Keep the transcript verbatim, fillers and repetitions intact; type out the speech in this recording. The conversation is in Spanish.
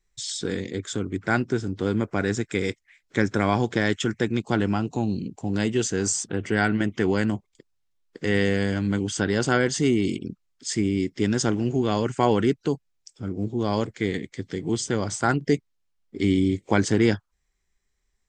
eh, exorbitantes, entonces me parece que, que el trabajo que ha hecho el técnico alemán con, con ellos es, es realmente bueno. Eh, me gustaría saber si, si tienes algún jugador favorito, algún jugador que, que te guste bastante y cuál sería.